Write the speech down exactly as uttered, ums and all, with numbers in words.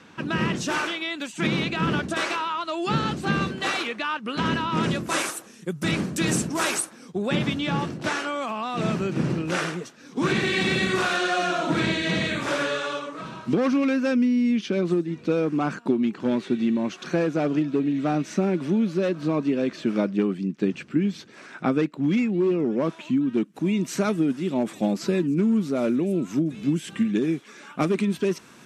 Man shouting in the street, you're gonna take on the world someday. You got blood on your face, a big disgrace, waving your banner all over the place. We will, we will. Bonjour les amis, chers auditeurs, Marc au micro en ce dimanche treize avril deux mille vingt-cinq. Vous êtes en direct sur Radio Vintage Plus avec We Will Rock You de Queen. Ça veut dire en français, nous allons vous bousculer, avec une spéciale